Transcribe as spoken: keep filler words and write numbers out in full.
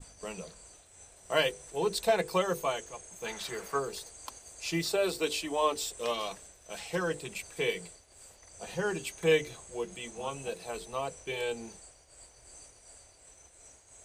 Brenda. All right, well, let's kind of clarify a couple things here first. She says that she wants uh, a heritage pig. A heritage pig would be one that has not been